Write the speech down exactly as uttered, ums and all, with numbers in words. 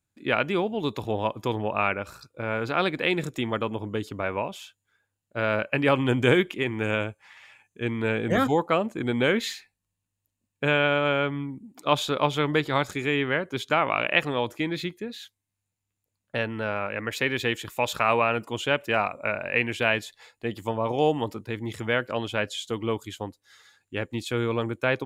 Ja, die hobbelde toch wel, toch wel aardig. Uh, dat is eigenlijk het enige team waar dat nog een beetje bij was. Uh, en die hadden een deuk in, uh, in, uh, in ja? de voorkant, in de neus. Uh, als, als er een beetje hard gereden werd. Dus daar waren echt nog wel wat kinderziektes. En uh, ja, Mercedes heeft zich vastgehouden aan het concept. Ja, uh, enerzijds denk je van waarom, want het heeft niet gewerkt. Anderzijds is het ook logisch, want je hebt niet zo heel lang de tijd